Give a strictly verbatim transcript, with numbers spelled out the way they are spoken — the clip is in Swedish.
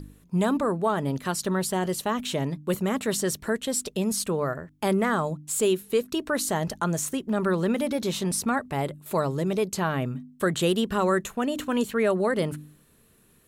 Number one in customer satisfaction with mattresses purchased in-store. And now, save fifty percent on the Sleep Number limited edition smart bed for a limited time. For J D Power twenty twenty-three award-in